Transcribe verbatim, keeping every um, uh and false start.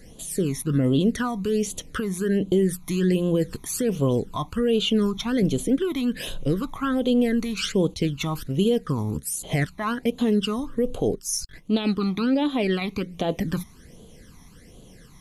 says the Mariental-based prison is dealing with several operational challenges, including overcrowding and a shortage of vehicles. Herta Ekanjo reports. Nambundunga highlighted that the